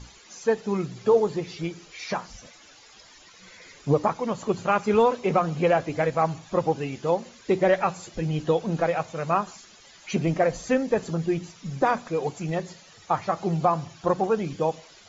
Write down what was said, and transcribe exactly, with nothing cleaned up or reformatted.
Setul douăzeci și șase. Vă fac cunoscut, fraților, Evanghelia pe care v-am propovăduit-o, pe care ați primit-o, în care ați rămas și prin care sunteți mântuiți dacă o țineți așa cum v-am propovăduit-o